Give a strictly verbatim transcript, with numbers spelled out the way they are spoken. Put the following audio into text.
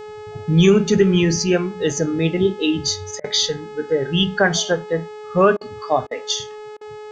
New to the museum is a Middle Age section with a reconstructed Hurt cottage.